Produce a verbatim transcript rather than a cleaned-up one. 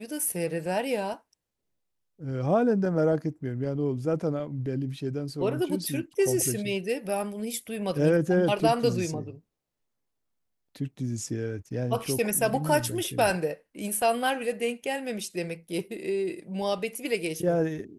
da seyreder ya. E, halen de merak etmiyorum. Yani o zaten ha- belli bir şeyden Bu sonra arada bu unutuyorsun. Türk dizisi Komple şey. miydi? Ben bunu hiç duymadım. Evet, evet, Türk İnsanlardan da dizisi. duymadım. Türk dizisi, evet. Yani Bak işte çok mesela bu bilmiyorum, kaçmış belki. bende. İnsanlar bile denk gelmemiş demek ki. E, muhabbeti bile geçmemiş. Yani